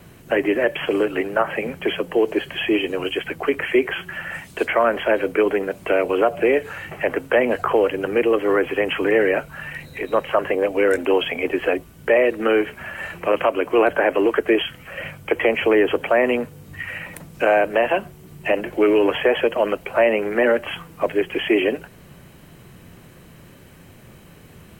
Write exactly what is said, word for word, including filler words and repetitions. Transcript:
They did absolutely nothing to support this decision. It was just a quick fix to try and save a building that uh, was up there, and to bang a court in the middle of a residential area is not something that we're endorsing. It is a bad move by the public. We'll have to have a look at this potentially as a planning uh, matter, and we will assess it on the planning merits of this decision.